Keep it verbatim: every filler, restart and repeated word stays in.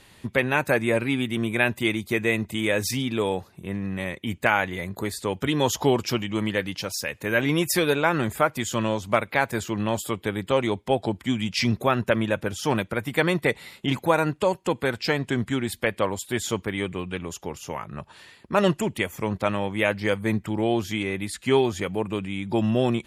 Impennata di arrivi di migranti e richiedenti asilo in Italia in questo primo scorcio di duemiladiciassette. Dall'inizio dell'anno infatti sono sbarcate sul nostro territorio poco più di cinquantamila persone, praticamente il quarantotto per cento in più rispetto allo stesso periodo dello scorso anno. Ma non tutti affrontano viaggi avventurosi e rischiosi a bordo di gommoni